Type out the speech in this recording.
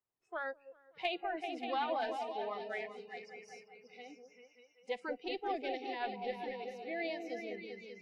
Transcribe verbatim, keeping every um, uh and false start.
for papers as well as for grant proposals. Okay? Different people are going to have different experiences and